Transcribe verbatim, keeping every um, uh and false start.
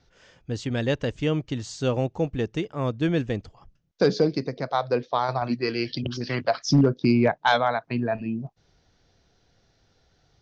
M. Mallette affirme qu'ils seront complétés en deux mille vingt-trois. C'est le seul qui était capable de le faire dans les délais qui nous étaient impartis, là, qui est avant la fin de l'année. Là.